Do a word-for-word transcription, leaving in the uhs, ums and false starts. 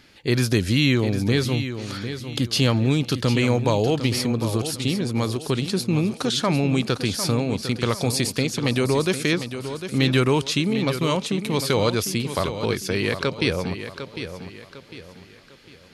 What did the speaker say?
Eles deviam, Eles mesmo, deviam, mesmo que tinha muito que também oba-oba em cima dos outros times, mas o Corinthians nunca chamou muita atenção, assim, pela consistência, melhorou a defesa, melhorou o time, mas não é um time que você olha assim e fala, pô, esse aí é campeão.